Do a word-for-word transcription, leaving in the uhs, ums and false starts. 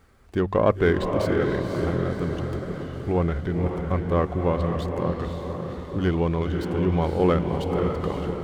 tiukan ateistisia, niin kyllähän tämmöiset luonnehdinnat antaa kuvaa semmoisesta aika yliluonnollisista jumal-olennoista, jotka on